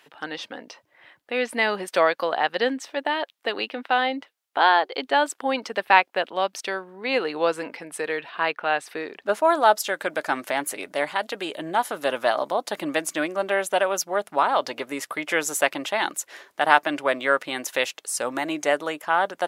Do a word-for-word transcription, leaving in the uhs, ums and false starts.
punishment. There is no historical evidence for that that we can find, but it does point to the fact that lobster really wasn't considered high-class food. Before lobster could become fancy, there had to be enough of it available to convince New Englanders that it was worthwhile to give these creatures a second chance. That happened when Europeans fished so many deadly cod that